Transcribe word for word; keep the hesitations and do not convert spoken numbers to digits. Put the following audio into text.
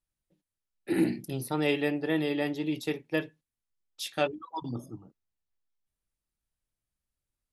İnsanı eğlendiren eğlenceli içerikler çıkarıyor olması mı?